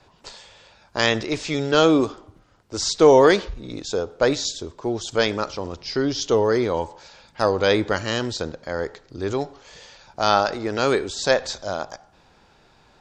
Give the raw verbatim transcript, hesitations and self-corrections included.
And if you know the story, it's uh, based, of course, very much on a true story of Harold Abrahams and Eric Liddell. Uh, you know, it was set uh,